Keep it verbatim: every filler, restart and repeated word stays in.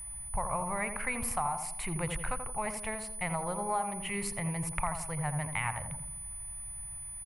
Pour over a cream sauce to which cooked oysters and a little lemon juice and minced parsley have been added.